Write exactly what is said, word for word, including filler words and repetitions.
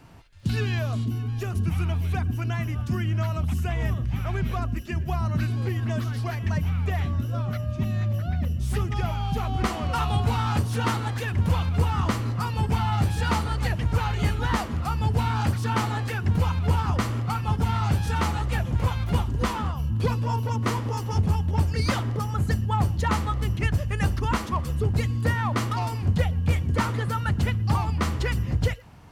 Yeah, youngsters in effect for ninety-three, you know what I'm saying? And we about to get wild on this beat and track like that. So yo, drop it on. I'm a wild child, I get buck wild. I'm a wild child, I get rowdy and loud. I'm a wild child, I get buck wild. I'm a wild child, I get buck buck wild. Pump, pump, pump, pump, pump, pump, pump, pump me up. I'm a sick wild child, I'm the kid in the car. So get down, um, get, get down, cause I'm a kick, um, kick, kick.